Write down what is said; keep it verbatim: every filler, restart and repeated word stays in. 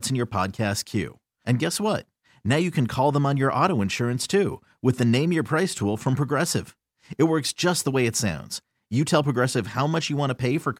in your podcast queue. And guess what? Now you can call them on your auto insurance too with the Name Your Price tool from Progressive. It works just the way it sounds. You tell Progressive how much you want to pay for